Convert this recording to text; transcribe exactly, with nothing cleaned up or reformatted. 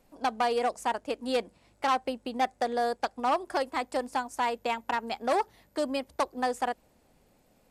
đập bay rộng sạt thiệt nhiên cào pi pi nật tờ lơ tật nóm khơi thay chôn sang say tèng pram mẹ nú cứ miền tục nơi sạt